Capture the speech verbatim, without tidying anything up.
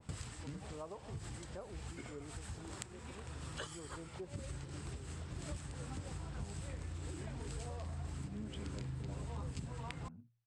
En otro lado utiliza un filtro de luz en los lentes. Muchas gracias.